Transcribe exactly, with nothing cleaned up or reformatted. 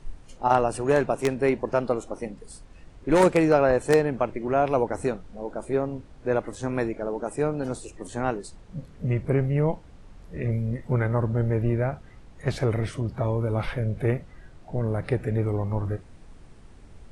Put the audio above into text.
a la seguridad del paciente y por tanto a los pacientes. Y luego he querido agradecer en particular la vocación, la vocación de la profesión médica, la vocación de nuestros profesionales. Mi premio en una enorme medida es el resultado de la gente con la que he tenido el honor de